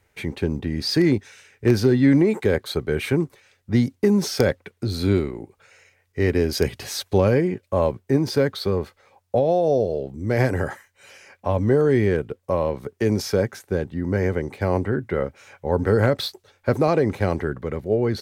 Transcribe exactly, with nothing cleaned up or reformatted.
Washington, D C is a unique exhibition, the Insect Zoo. It is a display of insects of all manner, a myriad of insects that you may have encountered uh, or perhaps have not encountered but have always